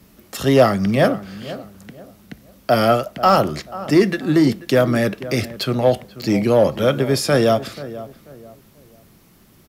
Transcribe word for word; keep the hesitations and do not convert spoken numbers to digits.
Triangel är alltid lika med etthundraåttio grader, det vill säga